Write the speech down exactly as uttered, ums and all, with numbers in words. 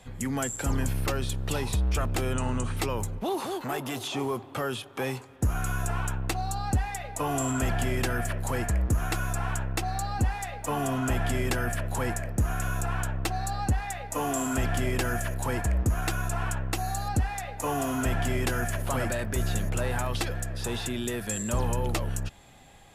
You might come in first place, drop it on the floor. Might get you a purse, babe. Boom, make it earthquake. Boom, make it earthquake. Boom, make it earthquake. Boom, make it earthquake. Find a bad bitch in Playhouse, say she live in NoHo.